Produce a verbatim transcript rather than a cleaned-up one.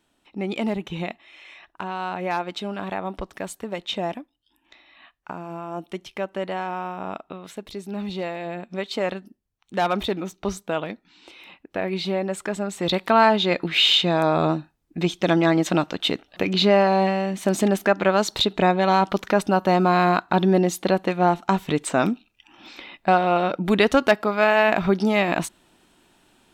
není energie. A já většinou nahrávám podcasty večer. A teďka teda se přiznám, že večer dávám přednost posteli. Takže dneska jsem si řekla, že už bych teda měla něco natočit. Takže jsem si dneska pro vás připravila podcast na téma administrativa v Africe. Bude to takové hodně